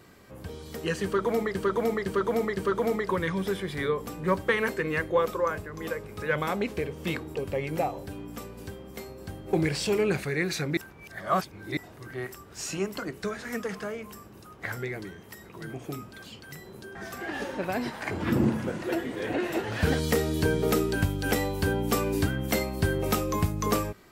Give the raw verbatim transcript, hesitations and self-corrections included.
Y así fue como mi, fue como mi, fue como mi, fue como mi conejo se suicidó. Yo apenas tenía cuatro años, mira aquí. Se llamaba mister Figo, está guindado. Comer solo en la feria del San Vito. Porque siento que toda esa gente que está ahí es amiga mía. Comemos juntos. ¿Verdad?